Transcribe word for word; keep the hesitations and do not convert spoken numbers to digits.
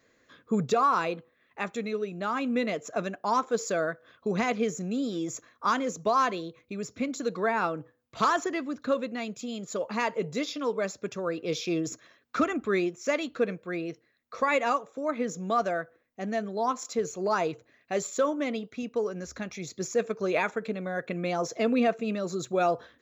who died after nearly nine minutes of an officer who had his knees on his body. He was pinned to the ground, positive with COVID nineteen, so had additional respiratory issues, couldn't breathe, said he couldn't breathe, cried out for his mother, and then lost his life. As so many people in this country, specifically African-American males, and we have females as well,